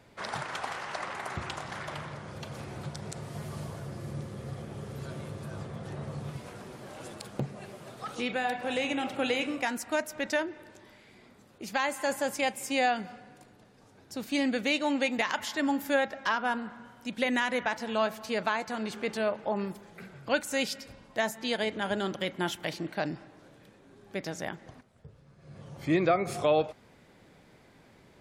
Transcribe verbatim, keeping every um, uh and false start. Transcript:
Liebe Kolleginnen und Kollegen, ganz kurz bitte. Ich weiß, dass das jetzt hier zu vielen Bewegungen wegen der Abstimmung führt, aber die Plenardebatte läuft hier weiter, und ich bitte um Rücksicht, dass die Rednerinnen und Redner sprechen können. Bitte sehr. Vielen Dank, Frau